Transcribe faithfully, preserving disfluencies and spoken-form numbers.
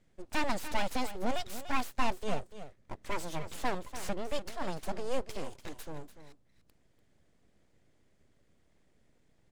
Demonstrators will express their view that President Trump shouldn't be coming to the U K at all.